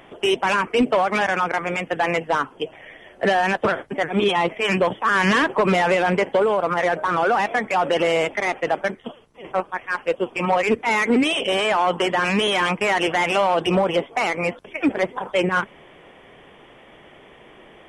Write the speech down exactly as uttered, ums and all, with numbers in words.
I palazzi intorno erano gravemente danneggiati. Eh, naturalmente la mia, essendo sana, come avevano detto loro, ma in realtà non lo è perché ho delle crepe dappertutto, sono spaccate tutti i muri interni e ho dei danni anche a livello di muri esterni. Sono sempre state in